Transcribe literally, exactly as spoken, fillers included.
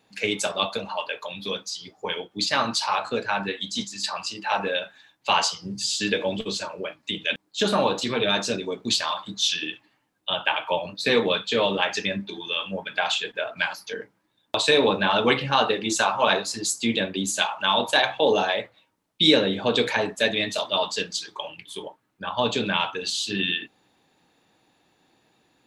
可以找到更好的工作机会。我不像查克他的一技之长，其实他的发型师的工作是很稳定的。就算我有机会留在这里，我也不想要一直呃打工，所以我就来这边读了墨尔本大学的 Master。所以我拿了 Working Holiday Visa， 后来就是 Student Visa， 然后再后来毕业了以后就开始在这边找到正职工作，然后就拿的是